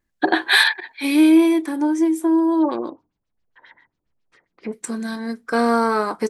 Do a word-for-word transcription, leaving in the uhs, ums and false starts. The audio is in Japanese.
へえ、楽しそう。ベトナムか。ベ